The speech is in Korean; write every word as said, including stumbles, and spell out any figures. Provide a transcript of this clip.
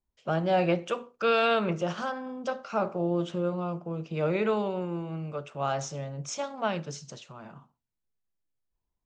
만약에 쪼끔 이제 한적하고 조용하고 이렇게 여유로운 거 좋아하시면은 치앙마이도 진짜 좋아요.